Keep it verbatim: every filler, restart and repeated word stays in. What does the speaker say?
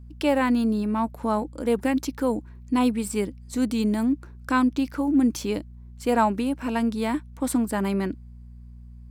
केरानिनि मावख'आव रेबगान्थिखौ नायबिजिर जुदि नों काउन्टीखौ मोनथियो जेराव बे फालांगिया फसंजानायमोन।